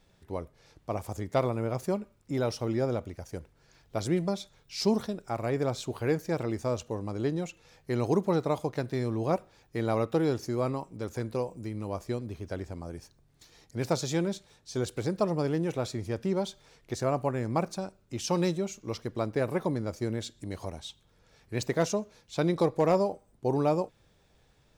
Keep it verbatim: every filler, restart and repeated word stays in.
virtual para facilitar la navegación y la usabilidad de la aplicación. Las mismas surgen a raíz de las sugerencias realizadas por los madrileños en los grupos de trabajo que han tenido lugar en el Laboratorio del Ciudadano del Centro de Innovación Digitaliza Madrid. En estas sesiones se les presenta a los madrileños las iniciativas que se van a poner en marcha y son ellos los que plantean recomendaciones y mejoras. En este caso se han incorporado, por un lado,